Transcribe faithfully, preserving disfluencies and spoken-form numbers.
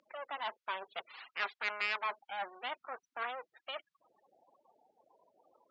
interessante as chamadas execuções